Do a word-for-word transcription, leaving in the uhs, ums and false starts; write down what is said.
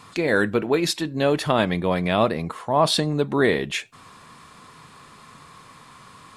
scared, but wasted no time in going out and crossing the bridge.